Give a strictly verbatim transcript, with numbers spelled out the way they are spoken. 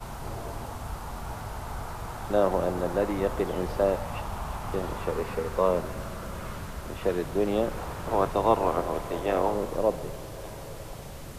أن الذي يقي الإنسان من شر الشيطان من شر الدنيا هو تضرع وتجاوز ربه